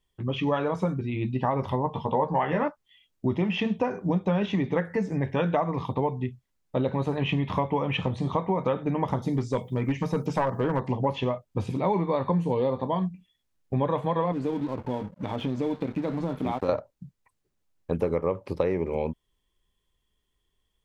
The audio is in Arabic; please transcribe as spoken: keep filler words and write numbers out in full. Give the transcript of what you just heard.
المشي الواعي ده مثلا بيديك عدد خطوات خطوات معينه، وتمشي انت وانت ماشي بتركز انك تعد عدد الخطوات دي. قال لك مثلا امشي مية خطوه، امشي خمسين خطوه، تعد ان هم خمسين بالظبط، ما يجيش مثلا تسعة وأربعين وما تتلخبطش بقى. بس في الاول بيبقى ارقام صغيره طبعا، ومره في مره بقى بيزود الارقام ده عشان يزود تركيزك مثلا في العد. انت انت جربت طيب الموضوع